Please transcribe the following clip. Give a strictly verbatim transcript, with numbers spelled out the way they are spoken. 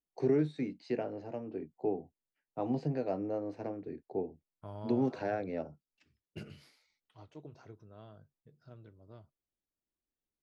그럴 수 있지라는 사람도 있고, 아무 생각 안 나는 사람도 있고, 너무 아, 다양해요. 아, 조금 다르구나. 사람들마다.